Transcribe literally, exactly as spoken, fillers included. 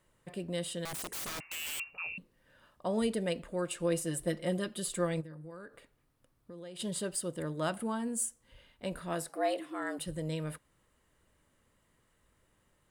recognition and success, only to make poor choices that end up destroying their work, relationships with their loved ones, and cause great harm to the name of